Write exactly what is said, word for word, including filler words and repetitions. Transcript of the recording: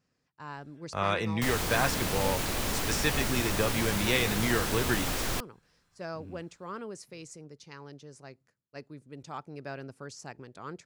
Um, we're uh, in New York basketball, specifically the W N B A and the New York Liberties. Toronto. So mm-hmm. when Toronto is facing the challenges like like we've been talking about in the first segment on